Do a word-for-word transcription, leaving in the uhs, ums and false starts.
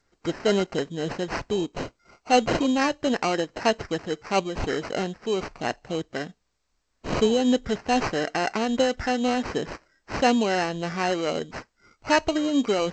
definitiveness of speech, had she not been out of touch with her publishers and foolscap paper. She and the Professor are on their Parnassus, somewhere on the high roads, happily engrossed